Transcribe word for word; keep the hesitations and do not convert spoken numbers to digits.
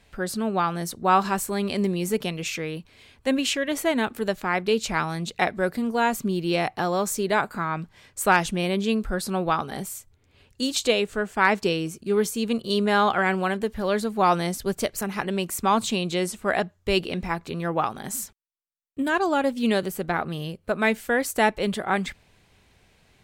personal wellness while hustling in the music industry, then be sure to sign up for the five-day challenge at brokenglassmediallc.com slash managing personal wellness. Each day for five days, you'll receive an email around one of the pillars of wellness with tips on how to make small changes for a big impact in your wellness. Not a lot of you know this about me, but my first step into entrepreneurship